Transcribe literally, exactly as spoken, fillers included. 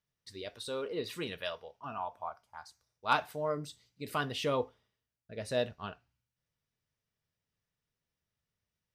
to the episode. It is free and available on all podcast platforms. You can find the show, like I said, on